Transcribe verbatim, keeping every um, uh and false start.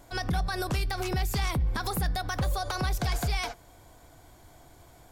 Uma tropa no beat, eu vim mexer. A vossa tropa tá solta mais cachê.